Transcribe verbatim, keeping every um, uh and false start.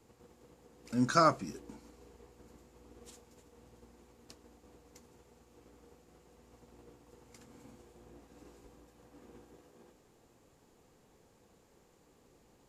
and copy it.